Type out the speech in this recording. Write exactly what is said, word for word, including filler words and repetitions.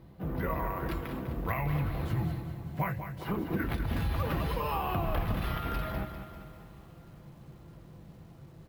Die. Round two. Fight.